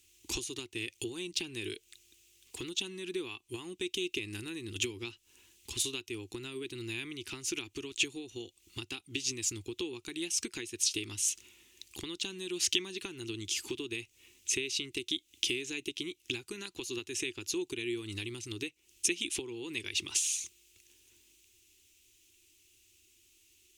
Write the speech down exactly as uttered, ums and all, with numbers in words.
子育て応援チャンネル。このチャンネルではワンオペ経験ななねんのジョーが子育てを行う上での悩みに関するアプローチ方法、またビジネスのことを分かりやすく解説しています。このチャンネルを隙間時間などに聞くことで精神的、経済的に楽な子育て生活を送れるようになりますので、ぜひフォローをお願いします。